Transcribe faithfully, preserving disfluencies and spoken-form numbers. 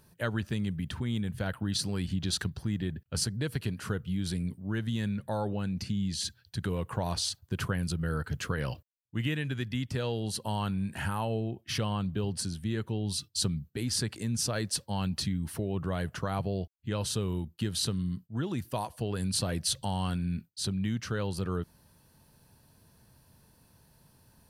everything in between. In fact, recently he just completed a significant trip using Rivian R one Ts to go across the Transamerica Trail. We get into the details on how Sean builds his vehicles, some basic insights onto four-wheel drive travel. He also gives some really thoughtful insights on some new trails that are